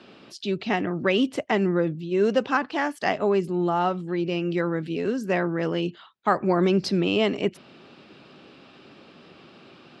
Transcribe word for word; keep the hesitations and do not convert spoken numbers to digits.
you can rate and review the podcast. I always love reading your reviews. They're really heartwarming to me, and it's